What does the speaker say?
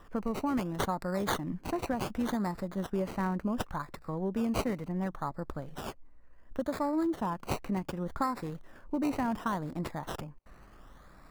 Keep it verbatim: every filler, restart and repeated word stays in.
For performing this operation, such recipes or methods as we have found most practical will be inserted in their proper place. But the following facts connected with coffee will be found highly interesting.